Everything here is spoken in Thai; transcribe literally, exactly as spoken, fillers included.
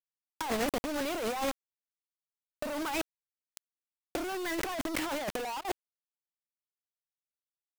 อ่านหนังสือวันนี้หรือยังรู้ไหมเรื่องนั้นกลายเป็นข่าวใหญ่ไปแล้ว